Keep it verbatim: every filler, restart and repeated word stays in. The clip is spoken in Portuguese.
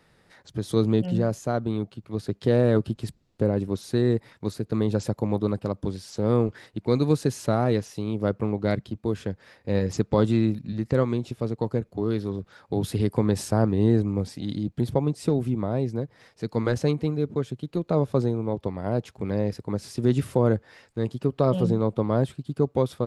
As pessoas meio que já Sim. sabem o que que você quer, o que que esperar de você, você também já se acomodou naquela posição. E quando você sai assim, vai para um lugar que, poxa, eh, você pode literalmente fazer qualquer coisa, ou, ou se recomeçar mesmo, assim, e principalmente se ouvir mais, né? Você começa a entender, poxa, o que que eu tava fazendo no automático, né? Você começa a se ver de fora, né? O que que eu tava fazendo no Sim. automático e o que que eu posso